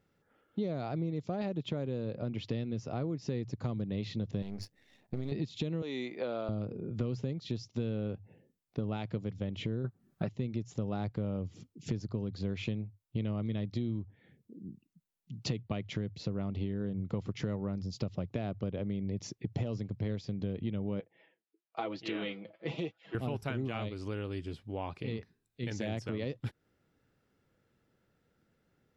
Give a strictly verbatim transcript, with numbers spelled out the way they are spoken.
Yeah, I mean, if I had to try to understand this, I would say it's a combination of things. I mean, it's generally uh, those things, just the the lack of adventure. I think it's the lack of physical exertion. You know, I mean, I do take bike trips around here and go for trail runs and stuff like that, but I mean, it's it pales in comparison to, you know, what I was doing. Yeah. Your full-time job ride. Was literally just walking. It, exactly. I,